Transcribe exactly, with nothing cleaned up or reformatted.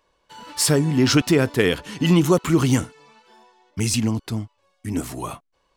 Saül est jeté à terre, il n'y voit plus rien. Mais il entend une voix.